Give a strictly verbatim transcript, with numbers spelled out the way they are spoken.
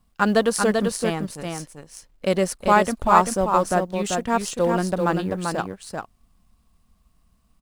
Under the circumstances, Under the circumstances it is quite it is impossible, quite impossible that you should have, you should stolen, have stolen the money, the money yourself.